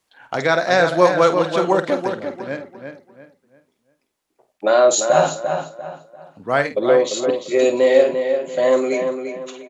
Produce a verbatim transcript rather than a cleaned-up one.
I gotta ask, what what what's your work ethic, man? Non-stop. Right. A little sleep here and there, family.